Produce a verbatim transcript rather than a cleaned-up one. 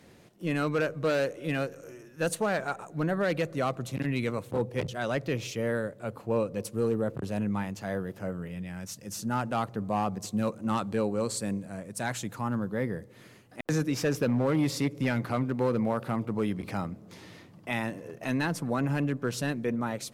You know, but, but you know, that's why I, whenever I get the opportunity to give a full pitch, I like to share a quote that's really represented my entire recovery. And, you know, it's it's not Doctor Bob, it's no, not Bill Wilson, uh, it's actually Conor McGregor. And he says, the more you seek the uncomfortable, the more comfortable you become. And and that's one hundred percent been my experience